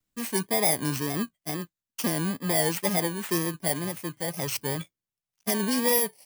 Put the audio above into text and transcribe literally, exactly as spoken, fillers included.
The super Amazon, and Tim knows the head of the super department at Super Hesper. And we were